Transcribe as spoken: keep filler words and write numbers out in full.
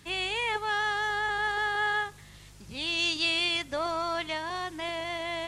Єва, її доля не